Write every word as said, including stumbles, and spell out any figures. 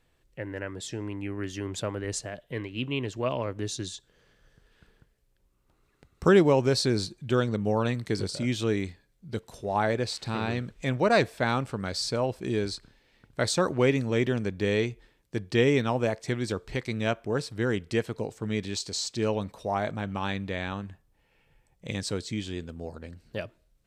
And then I'm assuming you resume some of this at, in the evening as well, or this is... Pretty well this is during the morning because okay. it's usually the quietest time. Mm-hmm. And what I've found for myself is if I start waiting later in the day, the day and all the activities are picking up where it's very difficult for me to just to still and quiet my mind down. And so it's usually in the morning. Yeah.